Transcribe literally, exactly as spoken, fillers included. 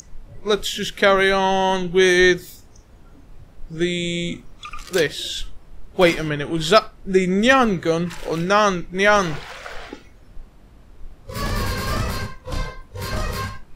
let's just carry on with the this. Wait a minute, was that the Nyan gun or Nan Nyan?